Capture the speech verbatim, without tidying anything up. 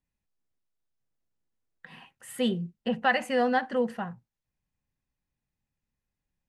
Sí, es parecido a una trufa.